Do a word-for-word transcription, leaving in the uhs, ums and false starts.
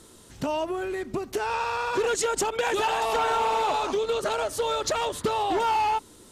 더블 리프트! 그렇지요. 전멸 살았어요! 누누 살았어요. 차우스터! 와!